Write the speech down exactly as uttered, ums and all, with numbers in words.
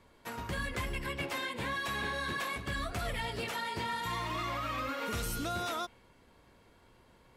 Krishna